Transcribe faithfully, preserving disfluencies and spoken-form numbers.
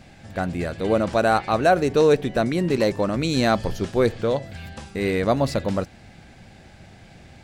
candidato. Bueno, para hablar de todo esto y también de la economía, por supuesto, eh, vamos a conversar